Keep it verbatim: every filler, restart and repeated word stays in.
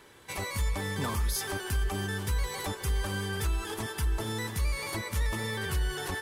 نوروزی.